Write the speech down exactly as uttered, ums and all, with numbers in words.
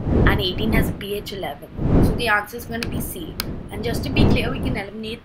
and eighteen has a pH eleven. So the answer is going to be C. And just to be clear, we can eliminate